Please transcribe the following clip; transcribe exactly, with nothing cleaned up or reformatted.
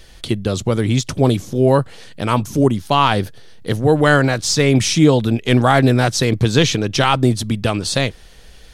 kid does, whether he's twenty-four and I'm forty-five. If we're wearing that same shield and, and riding in that same position, the job needs to be done the same.